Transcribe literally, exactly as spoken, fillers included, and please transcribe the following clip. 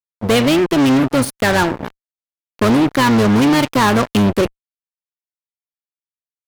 de veinte minutos cada uno, con un cambio muy marcado entre